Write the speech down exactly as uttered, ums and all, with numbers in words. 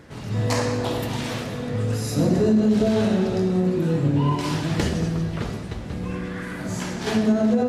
Something about